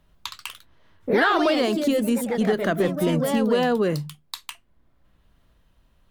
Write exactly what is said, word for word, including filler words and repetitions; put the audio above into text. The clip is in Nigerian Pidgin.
Now when dem kill dis idiot Kabir plenty well well.